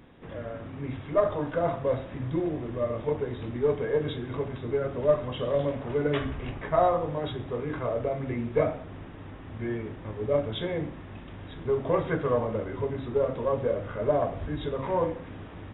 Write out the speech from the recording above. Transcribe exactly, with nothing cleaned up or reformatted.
נפלא כל כך בסידור ובהלכות היסודיות האלה של הלכות יסודי התורה, כמו שהרמב"ם קורא להם עיקר מה שצריך האדם לידע בעבודת השם, שזהו כל ספר המדע. הלכות יסודי התורה זה ההתחלה, הבסיס של הכל.